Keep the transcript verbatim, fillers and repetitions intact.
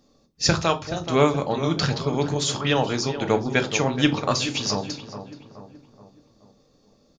Certains ponts doivent en outre être reconstruits en raison de leur ouverture libre insuffisante.